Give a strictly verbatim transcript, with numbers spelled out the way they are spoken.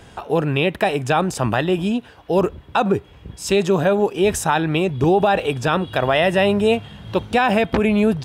और नेट का एग्ज़ाम संभालेगी और अब से जो है वो एक साल में दो बार एग्ज़ाम करवाया जाएंगे। तो क्या है पूरी न्यूज़